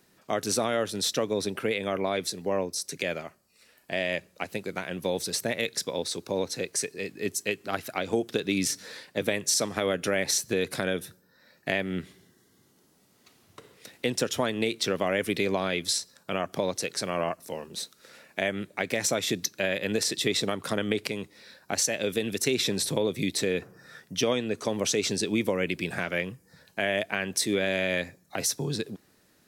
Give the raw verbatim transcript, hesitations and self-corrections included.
our desires and struggles in creating our lives and worlds together. Uh, I think that that involves aesthetics, but also politics. It, it, it's, it, I, I hope that these events somehow address the kind of um, intertwined nature of our everyday lives and our politics and our art forms. Um, I guess I should, uh, in this situation, I'm kind of making a set of invitations to all of you to join the conversations that we've already been having, uh, and to, uh, I suppose,